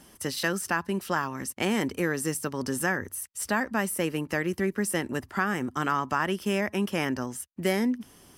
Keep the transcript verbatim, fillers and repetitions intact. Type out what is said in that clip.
to show-stopping flowers and irresistible desserts. Start by saving thirty-three percent with Prime on all body care and candles. Then